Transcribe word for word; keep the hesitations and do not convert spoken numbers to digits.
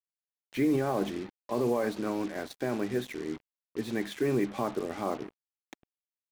Genealogy, otherwise known as family history, is an extremely popular hobby.